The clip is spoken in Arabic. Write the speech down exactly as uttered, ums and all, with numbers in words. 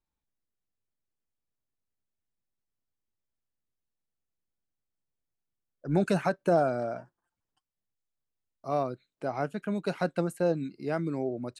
ممكن حتى آه، ت على فكرة ممكن حتى مثلًا يعملوا ماتشات